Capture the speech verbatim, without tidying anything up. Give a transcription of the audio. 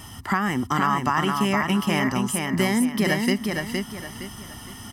Prime on Prime all body on care, all body and, care candles. and candles. Then get a fifty. Get a fifty. Get a fifty.